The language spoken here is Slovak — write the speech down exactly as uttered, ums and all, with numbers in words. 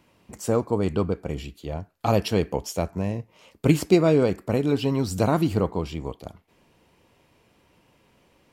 k celkovej dobe prežitia, ale čo je podstatné, prispievajú aj k predĺženiu zdravých rokov života.